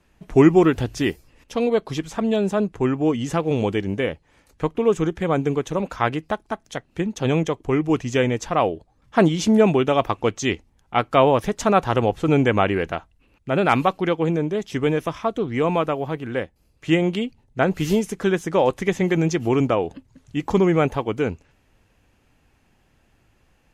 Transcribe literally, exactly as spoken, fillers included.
볼보를 탔지. 천구백구십삼 년산 볼보 이백사십 모델인데 벽돌로 조립해 만든 것처럼 각이 딱딱 잡힌 전형적 볼보 디자인의 차라오. 한 이십 년 몰다가 바꿨지. 아까워 새 차나 다름없었는데 말이외다. 나는 안 바꾸려고 했는데 주변에서 하도 위험하다고 하길래 비행기? 난 비즈니스 클래스가 어떻게 생겼는지 모른다오. 이코노미만 타거든.